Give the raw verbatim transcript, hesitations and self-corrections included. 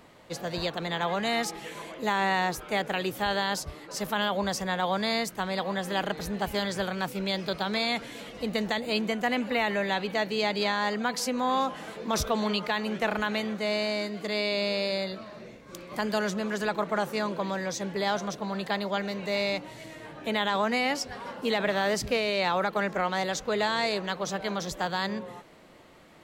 Estadilla també en aragonès, les teatralitzades se fan algunes en aragonès, també algunes de les representacions del Renacimiento també, intentant, intentant emplearlo en la vida diaria al máximo, nos comunican internamente entre tanto los miembros de la corporación como los empleados, nos comunican igualmente en aragonés, y la verdad es que ahora con el programa de la escuela es una cosa que hemos estado dando